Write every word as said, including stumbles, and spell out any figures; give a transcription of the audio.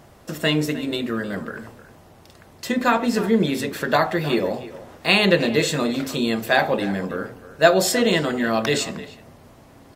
of things that you need to remember. Two copies of your music for Doctor Hill and an additional U T M faculty member that will sit in on your audition.